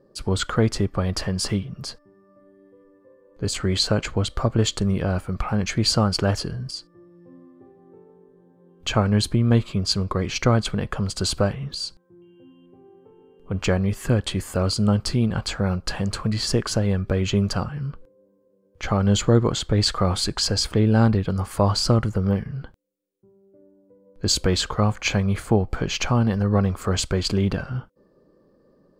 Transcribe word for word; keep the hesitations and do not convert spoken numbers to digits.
was created by intense heat. This research was published in the Earth and Planetary Science Letters. China has been making some great strides when it comes to space. On January third two thousand nineteen at around ten twenty-six a m Beijing time, China's robot spacecraft successfully landed on the far side of the moon. The spacecraft Chang'e four puts China in the running for a space leader.